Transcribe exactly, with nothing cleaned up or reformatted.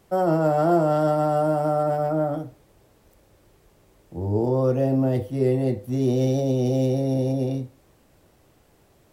ore mahireti